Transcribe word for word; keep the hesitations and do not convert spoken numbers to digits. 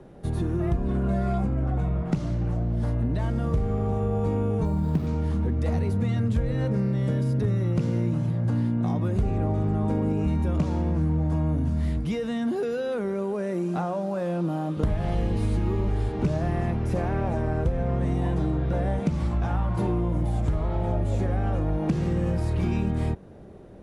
And I know her daddy's been dreading this day. Oh, but he don't know he ain't the only one giving her away. I'll wear my black suit, black tie, out in the back. I'll do a strong shot of whiskey.